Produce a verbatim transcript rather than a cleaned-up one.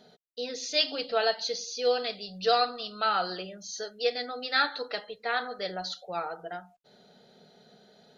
In seguito alla cessione di Johnny Mullins viene nominato capitano della squadra.